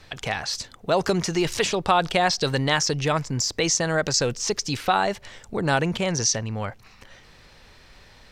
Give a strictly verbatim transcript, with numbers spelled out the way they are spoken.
Podcast. Welcome to the official podcast of the NASA Johnson Space Center, episode sixty-five. We're not in Kansas anymore.